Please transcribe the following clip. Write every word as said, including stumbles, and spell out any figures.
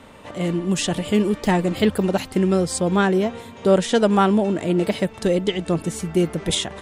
musharaxiin u taagan xilka madaxtinimada Soomaaliya doorashada maalmo un ay naga xigto ee dhici doonta sideedda bisha